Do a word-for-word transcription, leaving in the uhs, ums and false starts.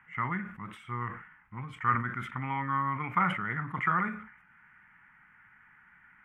Shall we? Let's, uh, well, let's try to make this come along a little faster, eh, Uncle Charlie?